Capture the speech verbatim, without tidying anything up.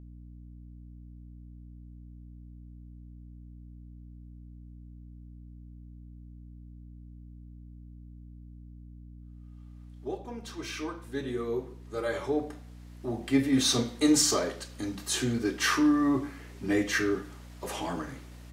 Welcome to a short video that I hope will give you some insight into the true nature of harmony.